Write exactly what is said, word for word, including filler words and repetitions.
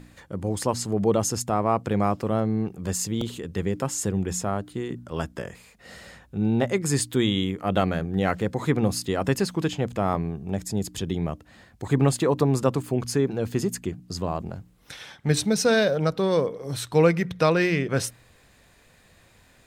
Bohuslav Svoboda se stává primátorem ve svých sedmdesáti devíti letech. Neexistují, Adame, nějaké pochybnosti. A teď se skutečně ptám, nechci nic předjímat. Pochybnosti o tom, zda tu funkci fyzicky zvládne. My jsme se na to s kolegy ptali ve